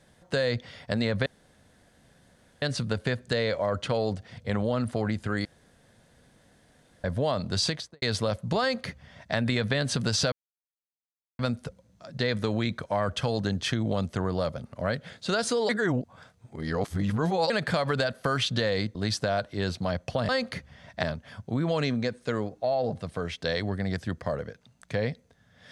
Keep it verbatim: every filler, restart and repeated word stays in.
day, and the events of the fifth day are told in one forty-three one. The sixth day is left blank, and the events of the seventh day of the week are told in two one through eleven. All right, so that's a little. We're going to cover that first day. At least that is my plan. And we won't even get through all of the first day. We're going to get through part of it. Okay.